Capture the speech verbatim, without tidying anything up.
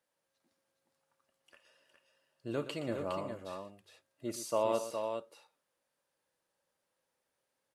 Looking around, Looking around he thought, he thought